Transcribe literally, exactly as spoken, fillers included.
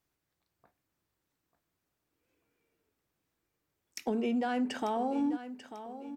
Und in deinem Traum, in deinem Traum